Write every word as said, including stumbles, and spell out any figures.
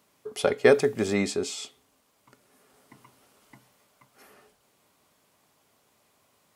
psychiatric diseases.